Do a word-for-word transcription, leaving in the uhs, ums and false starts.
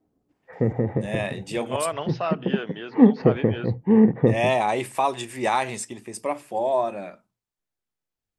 né, de alguns... Oh, não sabia mesmo, não sabia mesmo. É, aí fala de viagens que ele fez pra fora.